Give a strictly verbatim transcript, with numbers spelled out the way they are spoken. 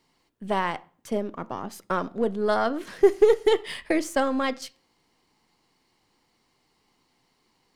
that Tim, our boss, um, would love her so much